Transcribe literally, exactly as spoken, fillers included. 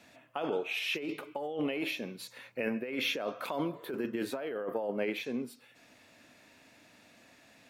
I will shake all nations, and they shall come to the desire of all nations,